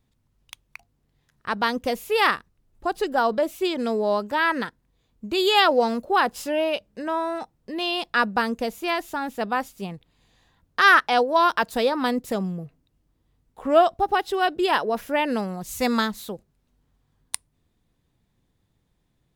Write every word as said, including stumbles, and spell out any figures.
Abankɛse a Portugal bɛsii no wɔ Ghana de yɛɛ wɔn nkoakyere no ne Abankɛseɛ San Sebastian a ɛwɔ atɔyɛ mantam mu, kuro pɔpɔkyewa bi a wɔfrɛ no Sema so.